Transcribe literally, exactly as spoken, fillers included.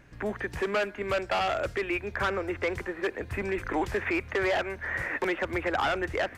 buchte Zimmern, die man da belegen kann, und ich denke, das wird eine ziemlich große Fete werden, und ich habe mich halt auch das erste